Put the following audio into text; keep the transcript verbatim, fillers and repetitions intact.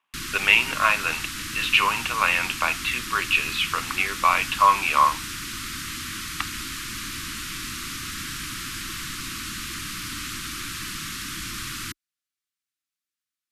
The main island is joined to land by two bridges from nearby Tongyong.